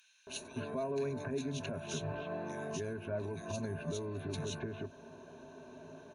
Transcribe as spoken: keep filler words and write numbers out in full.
is following pagan customs. Yes, I will punish those who participate.